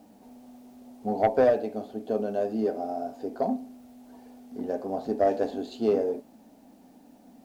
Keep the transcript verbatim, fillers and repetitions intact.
Mon grand-père était constructeur de navires à Fécamp. Il a commencé par être associé avec